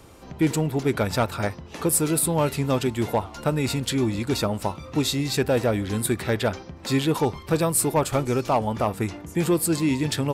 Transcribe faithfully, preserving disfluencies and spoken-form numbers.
并中途被赶下台。可此时松儿听到这句话，他内心只有一个想法：不惜一切代价与人粹开战。几日后，他将此话传给了大王大妃，并说自己已经成了